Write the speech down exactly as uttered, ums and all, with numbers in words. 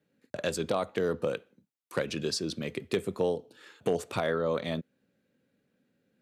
as a doctor, but prejudices make it difficult. Both Pyro and